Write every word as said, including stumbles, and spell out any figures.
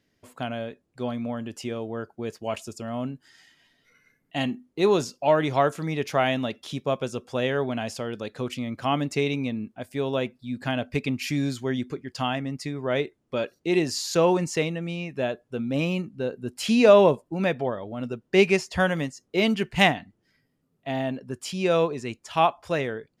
kind of going more into T O work with Watch the Throne. And it was already hard for me to try and like keep up as a player when I started like coaching and commentating. And I feel like you kind of pick and choose where you put your time into, right? But it is so insane to me that the main, the, the T O of Umeburo, one of the biggest tournaments in Japan, and the T O is a top player,